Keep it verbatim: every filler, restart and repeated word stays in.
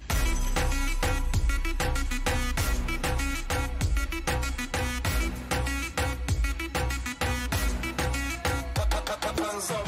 Hands up.